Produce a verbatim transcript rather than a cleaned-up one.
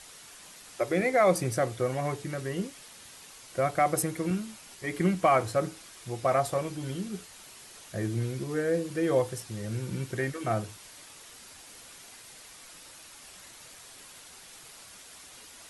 Tá bem legal, assim, sabe? Tô numa rotina bem. Então acaba assim que eu não, meio que não paro, sabe? Vou parar só no domingo. Aí domingo é day off, assim, eu não, não treino nada.